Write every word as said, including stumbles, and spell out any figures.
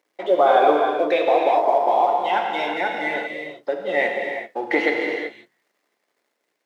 cho bà luôn. Ok, bỏ bỏ bỏ bỏ nháp nha, nháp nha, tính nha. Ok.